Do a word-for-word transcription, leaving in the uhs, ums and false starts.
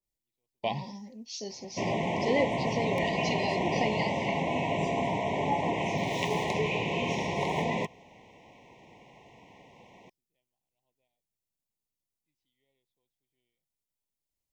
吧？嗯，是是是，绝对不是说有人这个刻意安排。